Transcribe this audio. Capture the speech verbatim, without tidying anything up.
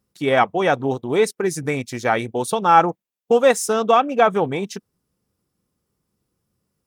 que é apoiador do ex-presidente Jair Bolsonaro, conversando amigavelmente